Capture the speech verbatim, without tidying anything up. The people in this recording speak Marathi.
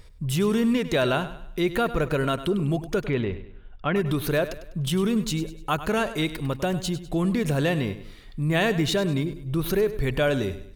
ज्युरींनी त्याला एका प्रकरणातून मुक्त केले आणि दुसऱ्यात ज्युरींची अकरा एक मतांची कोंडी झाल्याने न्यायाधीशांनी दुसरे फेटाळले.